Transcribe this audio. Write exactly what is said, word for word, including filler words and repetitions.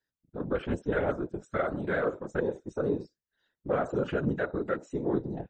но в большинстве развитых стран не гораздо способен специалист браться за шляпник такой, как сегодня.